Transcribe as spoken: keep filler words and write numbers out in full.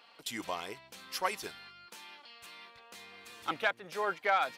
To you by Triton. I'm Captain George Gods.